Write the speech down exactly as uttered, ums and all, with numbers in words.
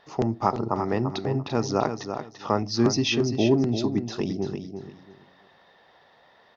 Vom Parlament untersagt, französischen Boden zu betreten.